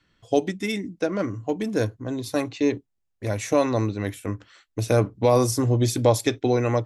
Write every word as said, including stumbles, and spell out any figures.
Hobi değil demem. Hobi de hani sanki, yani şu anlamda demek istiyorum. Mesela bazısının hobisi basketbol oynamak,